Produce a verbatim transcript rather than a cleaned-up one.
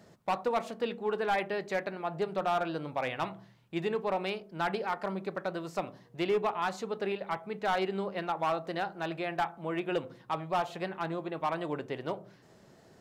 പത്ത് വർഷത്തിൽ കൂടുതലായിട്ട് ചേട്ടൻ മദ്യം തൊടാറില്ലെന്നും പറയണം. ഇതിനു പുറമെ നടി ആക്രമിക്കപ്പെട്ട ദിവസം ദിലീപ് ആശുപത്രിയിൽ അഡ്മിറ്റ് ആയിരുന്നു എന്ന വാദത്തിന് നൽകേണ്ട മൊഴികളും അഭിഭാഷകൻ അനൂപിന് പറഞ്ഞു കൊടുത്തിരുന്നു.